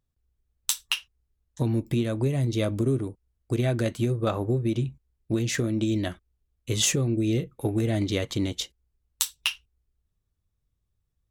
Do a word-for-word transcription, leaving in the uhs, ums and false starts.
Omupiira gw'erangi ya bururu guri ahagati y'obubaho bubiri bw'enshondo ina ezishongwire obw'erangi ya kinekye.